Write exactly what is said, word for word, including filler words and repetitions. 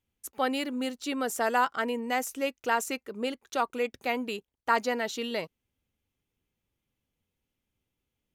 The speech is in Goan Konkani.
पनीर मिरची मसाला आनी Nestle classic milk chocolate candy ताजें नाशिल्ले.